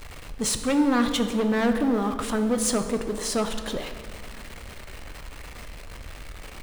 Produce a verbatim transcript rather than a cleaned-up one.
The spring latch of the American lock found its socket with a soft click.